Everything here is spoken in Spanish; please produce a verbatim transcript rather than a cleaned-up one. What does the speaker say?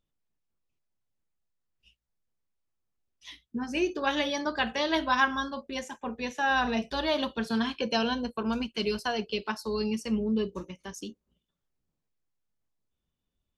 No, sí, tú vas leyendo carteles, vas armando piezas por pieza la historia y los personajes que te hablan de forma misteriosa de qué pasó en ese mundo y por qué está así.